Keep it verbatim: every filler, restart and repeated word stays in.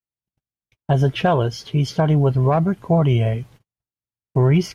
As a cellist he studied with Robert Cordier, Maurice